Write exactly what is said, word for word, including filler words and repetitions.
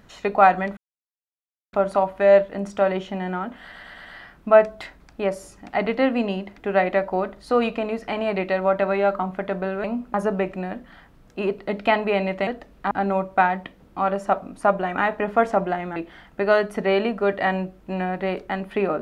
requirement for software installation and all. But yes, editor we need to write a code. So you can use any editor, whatever you are comfortable with as a beginner. It, it can be anything, a notepad or a sub, Sublime. I prefer Sublime because it's really good and, uh, and free also.